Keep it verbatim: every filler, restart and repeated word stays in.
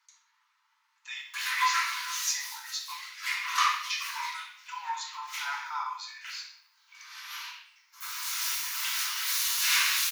The reason one is open doors of their houses.